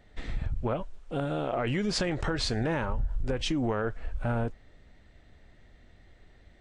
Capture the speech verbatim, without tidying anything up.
Well, uh, are you the same person now that you were uh,